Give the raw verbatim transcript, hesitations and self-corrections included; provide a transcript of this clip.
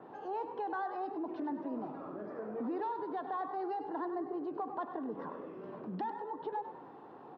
एक के बाद एक मुख्यमंत्री ने विरोध जताते हुए प्रधानमंत्री जी को पत्र लिखा। दस मुख्यमंत्री